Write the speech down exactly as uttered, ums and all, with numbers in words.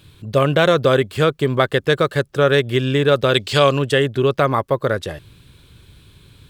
ଦଣ୍ଡାର ଦୈର୍ଘ୍ୟ କିମ୍ବା କେତେକ କ୍ଷେତ୍ରରେ ଗିଲ୍ଲିର ଦୈର୍ଘ୍ୟ ଅନୁଯାୟୀ ଦୂରତା ମାପ କରାଯାଏ ।